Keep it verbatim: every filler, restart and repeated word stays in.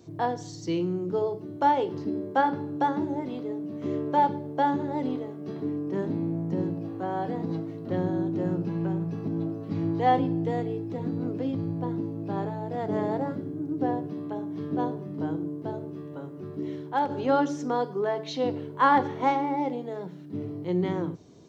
A single bite, ba-ba-dee-da, ba-ba-dee-da, da-da-ba-da, da-da-ba, da-dee-da-dee-da, be-ba-ba-da-da-da-da, ba-ba-ba-ba-ba. Of your smug lecture, I've had enough, and now